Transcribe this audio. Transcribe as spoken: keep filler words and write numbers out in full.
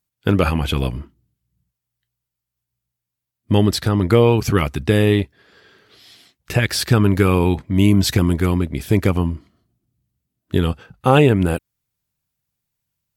and about how much I love him. Moments come and go throughout the day. Texts come and go. Memes come and go, make me think of him. You know, I am that